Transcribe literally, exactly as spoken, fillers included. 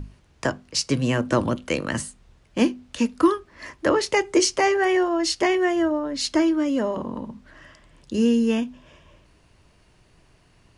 としてみようと思っています。え、結婚？どうしたってしたいわよ、したいわよ、したいわよ。いえいえ、